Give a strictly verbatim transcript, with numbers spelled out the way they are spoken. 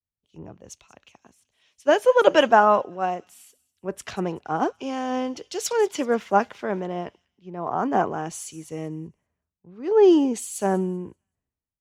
of this podcast. So that's a little bit about what's what's coming up, and just wanted to reflect for a minute, you know, on that last season. Really some